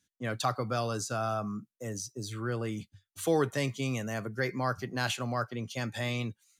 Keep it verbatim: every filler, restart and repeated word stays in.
you know, Taco Bell is um, is is really forward thinking, and they have a great market national marketing campaign.